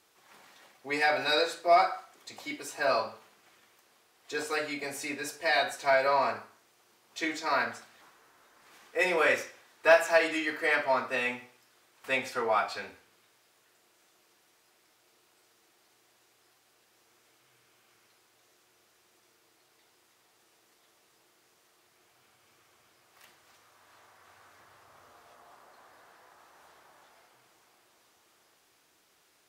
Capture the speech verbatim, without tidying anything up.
We have another spot to keep us held. Just like you can see, this pad's tied on two times. Anyways, that's how you do your crampon thing. Thanks for watching.